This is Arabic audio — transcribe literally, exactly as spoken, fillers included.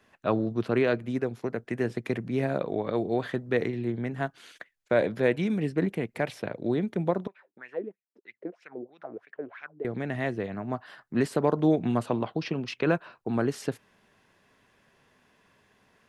او بطريقه جديده المفروض ابتدي اذاكر بيها و- و- واخد بالي منها. ف- فدي بالنسبه لي كانت كارثه، ويمكن برضو ما زالت الكارثه موجوده على فكره لحد يومنا هذا. يعني هم لسه برضو ما صلحوش المشكله، هم لسه